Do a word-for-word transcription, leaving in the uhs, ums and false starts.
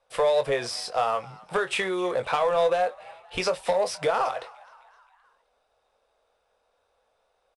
for all of his um, virtue and power and all that, he's a false god.